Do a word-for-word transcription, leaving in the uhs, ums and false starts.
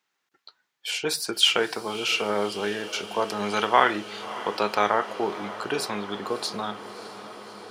"Wszyscy trzej towarzysze za jej przykładem zerwali po tataraku i, gryząc wilgotne